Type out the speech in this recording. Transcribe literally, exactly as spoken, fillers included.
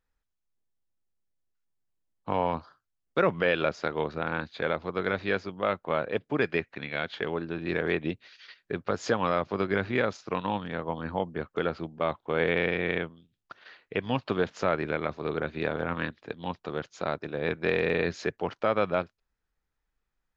Oh, però bella sta cosa, eh? Cioè la fotografia subacquea è pure tecnica, cioè voglio dire, vedi, eh, passiamo dalla fotografia astronomica come hobby a quella subacquea, è, è molto versatile la fotografia, veramente, molto versatile, ed è, se portata da...